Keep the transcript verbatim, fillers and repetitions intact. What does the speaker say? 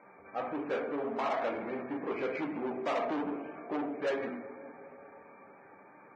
Associação Marca Alimentos e Projeto Futuro para Todos, com sede